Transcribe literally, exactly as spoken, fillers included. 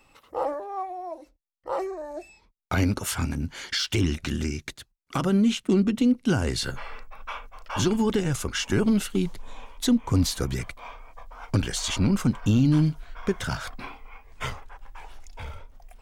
Eingefangen, stillgelegt, aber nicht unbedingt leise. So wurde er vom Störenfried zum Kunstobjekt und lässt sich nun von Ihnen betrachten.